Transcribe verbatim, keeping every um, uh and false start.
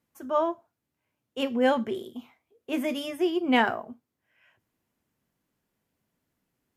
possible? It will be. Is it easy? No.